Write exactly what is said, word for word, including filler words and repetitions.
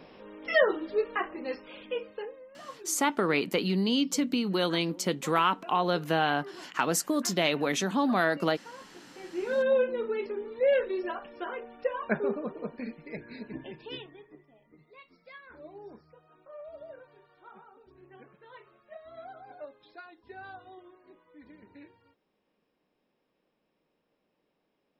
filled with happiness. It's the separate that you need to be willing to drop all of the, how was school today? Where's your homework? Like, the only way to live is upside down. It is, isn't it? Let's dance. Upside down.